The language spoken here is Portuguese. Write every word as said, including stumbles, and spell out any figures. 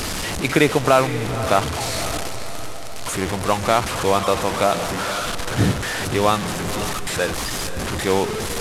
E queria comprar um, um carro. Prefiro comprar um carro porque eu ando autocarro. Eu ando, sério, porque eu